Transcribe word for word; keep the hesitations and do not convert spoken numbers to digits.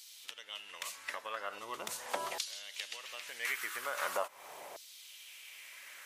උඩට ගන්නවා. කපලා ගන්නකොට කැපුවට පස්සේ මේකේ කිසිම